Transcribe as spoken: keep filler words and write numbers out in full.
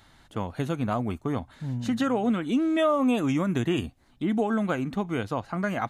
저 해석이 나오고 있고요. 음. 실제로 오늘 익명의 의원들이 일부 언론과의 인터뷰에서 상당히